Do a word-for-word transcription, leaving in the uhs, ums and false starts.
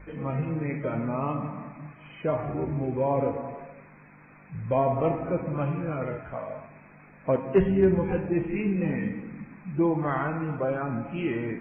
महीने का नाम शहर मुबारक बाबरकत महीना रखा और इसलिए मुहद्दिसीन ने दो मानी बयान किए।